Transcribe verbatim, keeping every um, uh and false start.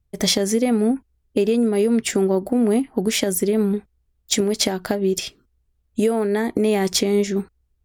etashaziremu eri enyuma y'omucungwa gumwe ogushaziremu kimwe kya kabiri yoona neya kyenju.